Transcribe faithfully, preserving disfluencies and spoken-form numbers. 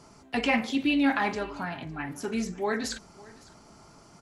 Again, keeping your ideal client in mind. So these board descriptions